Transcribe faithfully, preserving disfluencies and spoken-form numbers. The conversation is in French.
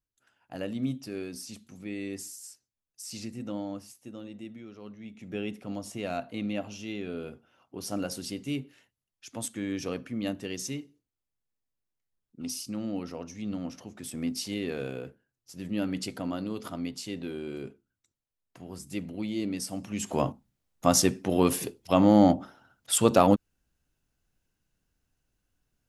À la limite, euh, si je pouvais, si j'étais dans, si c'était dans les débuts aujourd'hui, qu'Uber Eats commençait à émerger euh, au sein de la société, je pense que j'aurais pu m'y intéresser. Mais sinon, aujourd'hui, non, je trouve que ce métier, euh, c'est devenu un métier comme un autre, un métier de pour se débrouiller, mais sans plus, quoi. Enfin, c'est pour euh, f- vraiment, soit t'as